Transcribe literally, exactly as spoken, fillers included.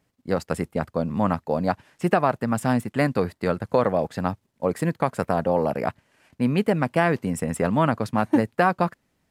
josta sitten jatkoin Monacoon. Ja sitä varten mä sain sitten lentoyhtiöltä korvauksena, oliko se nyt kaksisataa dollaria. Niin miten mä käytin sen siellä Monacossa? Mä ajattelin, että tämä